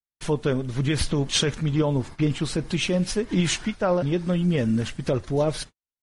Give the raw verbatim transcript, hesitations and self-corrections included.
kwotę dwudziestu trzech milionów pięciuset tysięcy i szpital jednoimienny, szpital puławski.